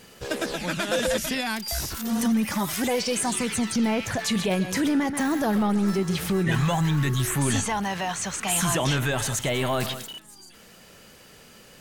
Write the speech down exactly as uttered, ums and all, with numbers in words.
C'est Axe. Ton écran Full H D cent sept centimètres, tu le gagnes tous les matins dans le morning de Diffoul. Le morning de Diffoul. six heures neuf heures sur Skyrock. six heures neuf heures sur Skyrock.